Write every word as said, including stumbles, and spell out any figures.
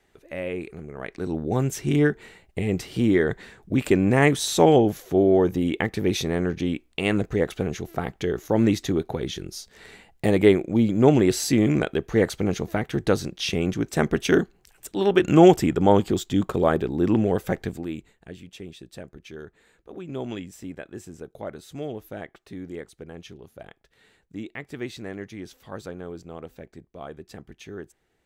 A, and I'm going to write little ones here and here. We can now solve for the activation energy and the pre-exponential factor from these two equations. And again, we normally assume that the pre-exponential factor doesn't change with temperature. It's a little bit naughty. The molecules do collide a little more effectively as you change the temperature, but we normally see that this is a quite a small effect to the exponential effect. The activation energy, as far as I know, is not affected by the temperature. It's